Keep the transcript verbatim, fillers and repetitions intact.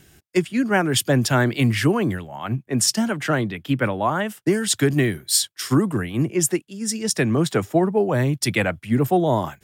If you'd rather spend time enjoying your lawn instead of trying to keep it alive, there's good news. TruGreen is the easiest and most affordable way to get a beautiful lawn.